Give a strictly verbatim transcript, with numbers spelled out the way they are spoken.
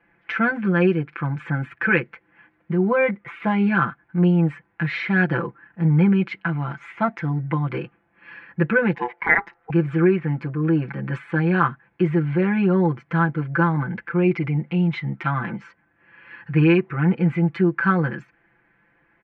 Translated from Sanskrit, the word saya means a shadow, an image of a subtle body. The primitive cat gives reason to believe that the saya is a very old type of garment created in ancient times. The apron is in two colors.